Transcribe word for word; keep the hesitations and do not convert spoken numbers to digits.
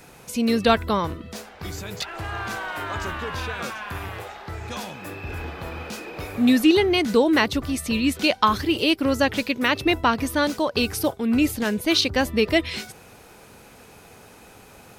C News dot com. New Zealand ने दो मैचों की सीरीज के आखिरी एक रोजा क्रिकेट मैच में पाकिस्तान को एक सौ उन्नीस रन से शिकस्त देकर